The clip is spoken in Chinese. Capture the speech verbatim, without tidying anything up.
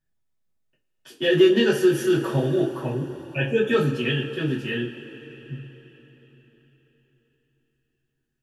也也那个是是口误口误，哎，就就是节日就是节日。